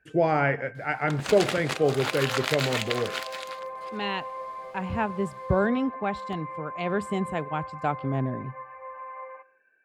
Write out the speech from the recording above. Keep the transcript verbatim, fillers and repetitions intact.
That's why I, I'm so thankful that they've become on board. Matt, I have this burning question for ever since I watched the documentary.